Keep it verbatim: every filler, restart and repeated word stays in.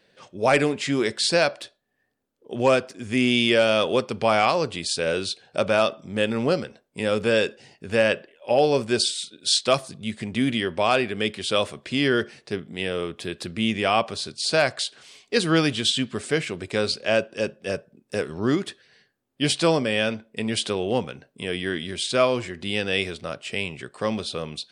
Why don't you accept what the uh, what the biology says about men and women? You know, that that all of this stuff that you can do to your body to make yourself appear to, you know, to, to be the opposite sex is really just superficial, because at, at, at, at root, you're still a man and you're still a woman. You know, your, your cells, your D N A has not changed. Your chromosomes